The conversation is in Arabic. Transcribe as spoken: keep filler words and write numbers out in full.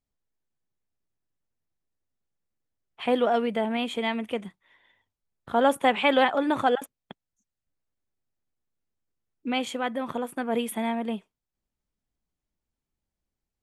حلو قوي ده، ماشي نعمل كده. خلاص طيب حلو، قلنا خلاص. ماشي، بعد ما خلصنا باريس هنعمل ايه؟